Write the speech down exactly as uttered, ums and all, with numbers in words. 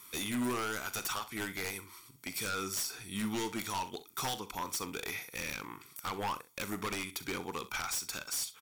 you are at the top of your game, because you will be called called upon someday, and I want everybody to be able to pass the test.